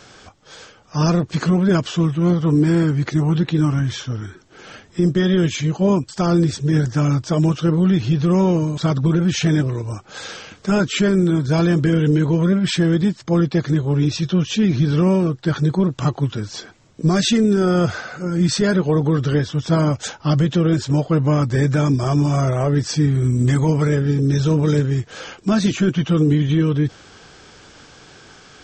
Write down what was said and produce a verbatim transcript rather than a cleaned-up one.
არ ფიქრობდი აბსოლუტურად, რომ მე ვიქნებოდი კინორეჟისორი. იმ პერიოდში იყო სტალინის მიერ წამოწყებული ჰიდროსადგურების მშენებლობა. და ჩვენ ძალიან ბევრი მეგობრები შევედით პოლიტექნიკურ ინსტიტუტში ჰიდროტექნიკურ ფაკულტეტზე. მაშინ ისე არ იყო როგორც დღეს, როცა აბიტურიენტს მოყვება დედა, მამა, რა ვიცი, მეგობრები, მეზობლები. მაშინ ჩვენ თვითონ მივდიოდით